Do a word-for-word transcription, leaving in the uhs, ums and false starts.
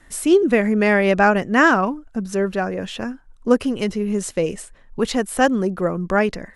"Seem very merry about it now," observed Alyosha, looking into his face, which had suddenly grown brighter.